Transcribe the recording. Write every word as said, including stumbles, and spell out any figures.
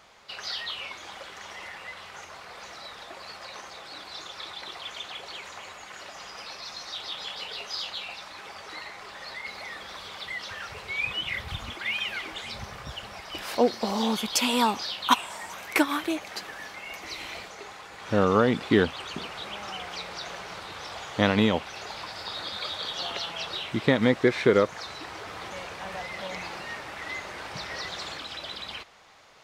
Oh, oh, the tail. Oh, got it. They're right here. And an eel. You can't make this shit up.